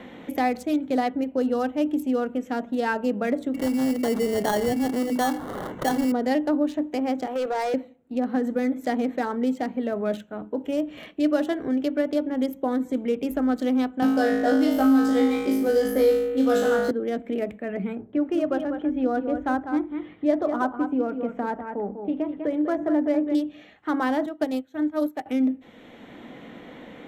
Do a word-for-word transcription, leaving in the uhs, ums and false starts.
Side से इनके life में कोई और है, किसी और के साथ ये आगे बढ़ चुके हैं, इनका जिम्मेदारियां हैं इनका, चाहे मदर का हो सकते हैं, चाहे वाइफ या हस्बैंड, चाहे फैमिली, चाहे लवर्स का। ओके, ये पर्सन उनके प्रति अपना रिस्पॉन्सिबिलिटी समझ रहे हैं, अपना कर्तव्य समझ रहे हैं, इस वजह से ये पर्सन आपसे दूरियां क्रिएट कर रहे हैं, क्योंकि ये पर्सन किसी और के साथ हैं या तो आप किसी और के साथ हो। ठीक है, तो इनको ऐसा लग रहा है कि हमारा जो कनेक्शन था उसका एंड